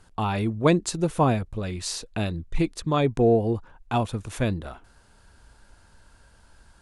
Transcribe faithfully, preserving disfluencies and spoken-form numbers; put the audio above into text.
I went to the fireplace and picked my ball out of the fender.